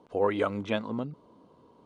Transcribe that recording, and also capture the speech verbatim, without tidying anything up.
Poor young gentleman.